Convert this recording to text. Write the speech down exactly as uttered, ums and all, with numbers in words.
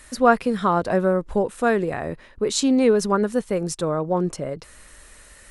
was working hard over a portfolio, which she knew was one of the things Dora wanted.